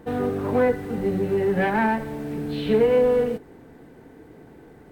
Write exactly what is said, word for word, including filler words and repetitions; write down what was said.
quickly that I could change.